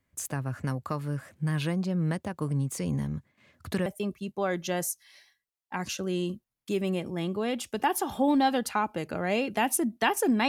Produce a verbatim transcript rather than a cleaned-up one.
podstawach naukowych narzędziem metakognicyjnym, które I think people are just actually giving it language, but that's a whole nother topic, all right? That's a that's a nice